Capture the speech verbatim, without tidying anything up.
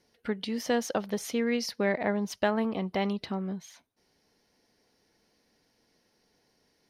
Producers of the series were Aaron Spelling and Danny Thomas.